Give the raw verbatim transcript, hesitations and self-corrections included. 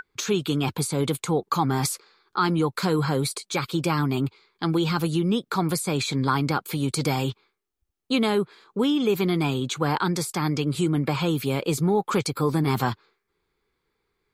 intriguing episode of Talk Commerce. I'm your co-host, Jackie Downing, and we have a unique conversation lined up for you today. You know, we live in an age where understanding human behaviour is more critical than ever.